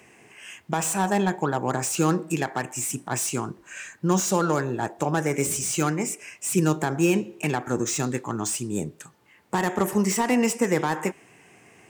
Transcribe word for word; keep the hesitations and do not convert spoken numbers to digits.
basada en la colaboración y la participación, no solo en la toma de decisiones, sino también en la producción de conocimiento. Para profundizar en este debate,